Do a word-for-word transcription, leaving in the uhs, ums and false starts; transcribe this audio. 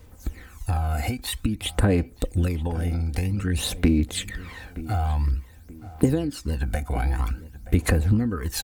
uh, hate speech type labeling, dangerous speech, um, events that have been going on. Because remember, it's